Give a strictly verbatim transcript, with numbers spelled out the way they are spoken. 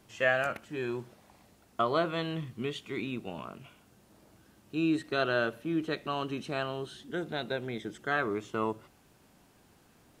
Shout out to eleven Mister Ewan. He's got a few technology channels. He doesn't have that many subscribers, so